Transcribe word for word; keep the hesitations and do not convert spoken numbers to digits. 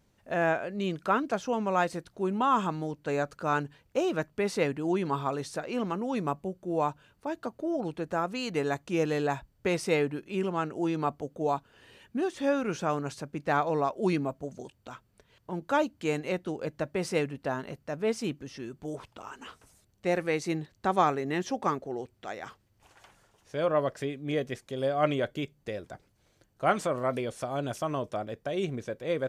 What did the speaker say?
niin kantasuomalaiset kuin maahanmuuttajatkaan eivät peseydy uimahallissa ilman uimapukua, vaikka kuulutetaan viidellä kielellä peseydy ilman uimapukua. Myös höyrysaunassa pitää olla uimapuvutta. On kaikkien etu, että peseydytään, että vesi pysyy puhtaana. Terveisin tavallinen sukankuluttaja. Seuraavaksi mietiskelee Anja Kitteeltä. Kansanradiossa aina sanotaan, että ihmiset eivät